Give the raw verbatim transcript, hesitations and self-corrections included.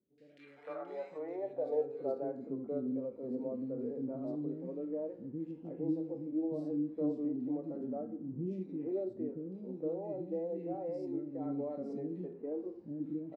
Minha cunha também dos radares trocantes que ela tem de moto da Polícia Rodoviária, a gente já conseguiu uma redução do índice de mortalidade gigantesca. Então a ideia já é iniciar agora, no mês de setembro,